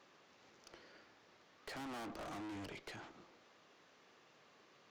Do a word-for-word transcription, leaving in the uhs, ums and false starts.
Канада, Америка.